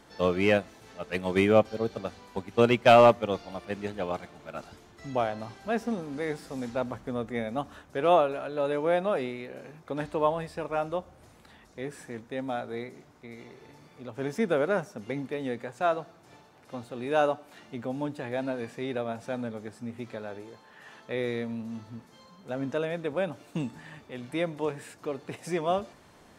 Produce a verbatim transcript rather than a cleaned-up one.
Todavía la tengo viva, pero ahorita es un poquito delicada, pero con las diez ya va recuperada. Bueno, son, son etapas que uno tiene, ¿no? Pero lo de bueno, y con esto vamos a ir cerrando, es el tema de, eh, y los felicito, ¿verdad? veinte años de casado, consolidado y con muchas ganas de seguir avanzando en lo que significa la vida. Eh, lamentablemente, bueno, el tiempo es cortísimo.